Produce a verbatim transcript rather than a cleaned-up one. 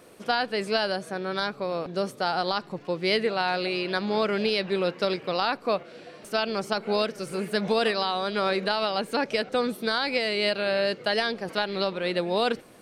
Rezultata izgleda da sam onako dosta lako pobjedila, ali na moru nije bilo toliko lako. Stvarno svaku orcu sam se borila ono, i davala svaki atom snage jer Talijanka stvarno dobro ide u orcu.